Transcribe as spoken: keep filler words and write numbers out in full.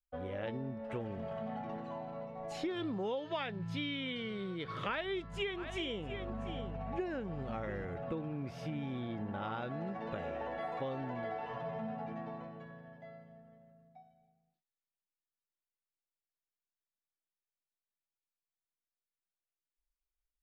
严重。千磨万击还坚劲，任尔东西南北风。